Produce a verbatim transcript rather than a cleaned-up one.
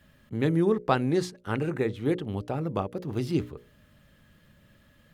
مےٚ میوٗل پننس انڈر گریجویٹ مطالعہٕ باپت وضیفہٕ۔